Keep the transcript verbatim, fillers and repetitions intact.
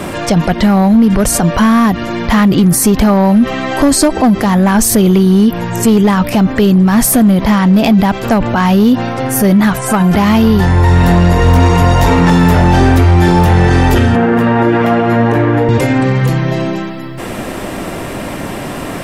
จำปาทองมีบทสัมภาษณ์ทานอินทรีทองโฆษกองค์การลาวเสรีฟรีลาวแคมเปญมาเสนอทานในอันดับต่อไปเสิญหับฟังได้